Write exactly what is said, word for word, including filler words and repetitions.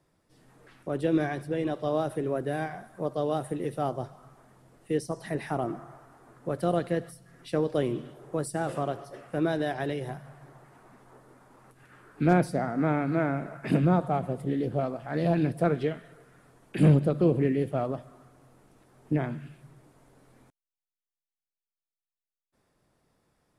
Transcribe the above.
وجمعت بين طواف الوداع وطواف الإفاضة في سطح الحرم وتركت شوطين وسافرت، فماذا عليها؟ ما سعى ما ما ما طافت للإفاضة، عليها أنها ترجع وتطوف للإفاضة. نعم.